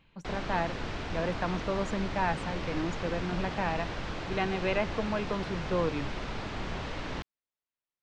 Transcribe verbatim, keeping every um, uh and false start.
tratar, y ahora estamos todos en casa y tenemos que vernos la cara, y la nevera es como el consultorio.